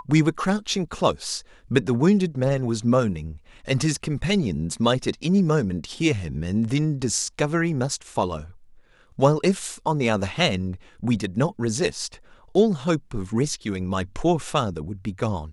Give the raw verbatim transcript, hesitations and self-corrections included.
We were crouching close, but the wounded man was moaning, and his companions might at any moment hear him, and then discovery must follow. While if, on the other hand, we did not resist, all hope of rescuing my poor father would be gone.